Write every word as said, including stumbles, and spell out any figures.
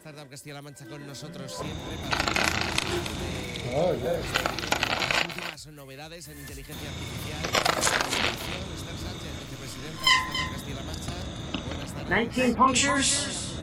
Startup Castilla-La Mancha con nosotros siempre para oh, yeah. las últimas novedades en inteligencia artificial. Esther Sánchez, vicepresidenta de Startup Castilla-La Mancha. Buenas tardes. nineteen punctures.